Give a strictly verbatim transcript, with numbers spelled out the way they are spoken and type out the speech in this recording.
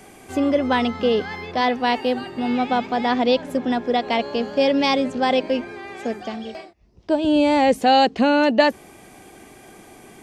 Singer ਬਣ ਕੇ ਘਰ ਪਾ ਕੇ ਮੰਮਾ ਪਾਪਾ ਦਾ ਹਰੇਕ ਸੁਪਨਾ ਪੂਰਾ ਕਰਕੇ ਫਿਰ ਮੈਰਿਜ ਬਾਰੇ ਕੋਈ ਸੋਚਾਂਗੇ। ਕੋਈ ਐਸਾ ਥਾਂ ਦੱਸ